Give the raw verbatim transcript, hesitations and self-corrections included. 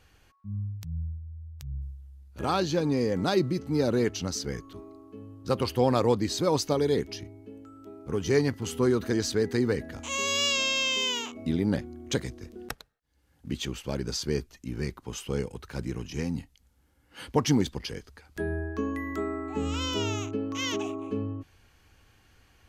Rađanje je najbitnija reč na svetu, zato što ona rodi sve ostale reči. Rođenje postoji od kad je sveta i veka. Ili ne, čekajte. Biće u stvari da svet i vek postoje od kad i rođenje. Počnimo iz početka.